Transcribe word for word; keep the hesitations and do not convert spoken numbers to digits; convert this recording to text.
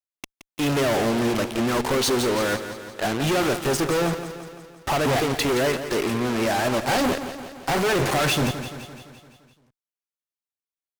email only, like email courses, or um, you have a physical product yeah. thing too, right? The email, yeah, I'm, a, I'm, I'm very partial